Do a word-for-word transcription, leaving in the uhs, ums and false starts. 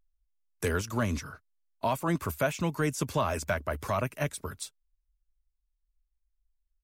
There's Grainger, offering professional-grade supplies backed by product experts